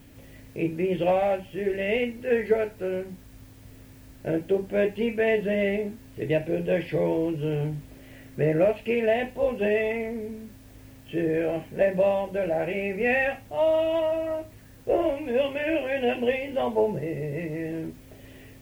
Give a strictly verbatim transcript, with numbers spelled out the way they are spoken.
Il bisera sur les deux jottes un tout petit baiser, c'est bien peu de choses, mais lorsqu'il est posé sur les bords de la rivière, oh, on murmure une brise embaumée.